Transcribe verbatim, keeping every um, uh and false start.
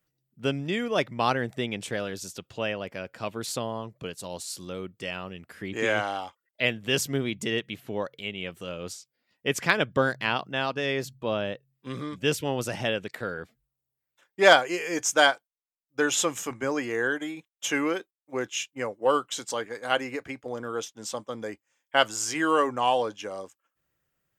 The new like modern thing in trailers is to play like a cover song, but it's all slowed down and creepy. Yeah. And this movie did it before any of those. It's kind of burnt out nowadays, but mm-hmm. this one was ahead of the curve. Yeah, it's that there's some familiarity to it, which, you know, works. It's like, how do you get people interested in something they have zero knowledge of?